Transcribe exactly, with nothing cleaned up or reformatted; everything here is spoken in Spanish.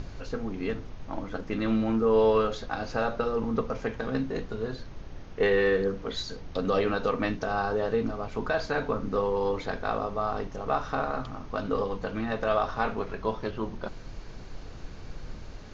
hace muy bien. Vamos, o sea, tiene un mundo, se ha adaptado al mundo perfectamente. Entonces, eh, pues cuando hay una tormenta de arena va a su casa, cuando se acaba va y trabaja, cuando termina de trabajar pues recoge su